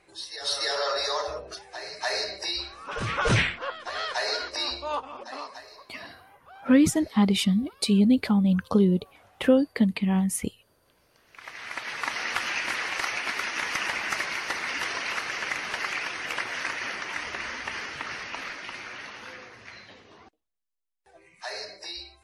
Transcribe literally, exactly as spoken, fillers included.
Sierra Leone, Haiti, Haiti. Recent additions to Unicon include through concurrency.